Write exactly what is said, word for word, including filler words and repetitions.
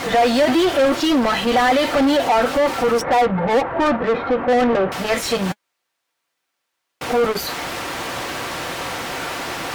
र यदि एउटी महिलाले पनि अर्को पुरुषलाई भोगको दृष्टिकोणले हेर्छिन्, पुरुष